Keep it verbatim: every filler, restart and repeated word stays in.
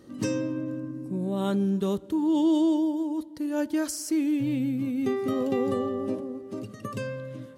Cuando tú te hayas ido,